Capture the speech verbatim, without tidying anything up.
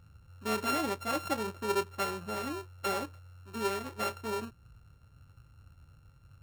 Their diet also included frozen, oat, deer, raccoon,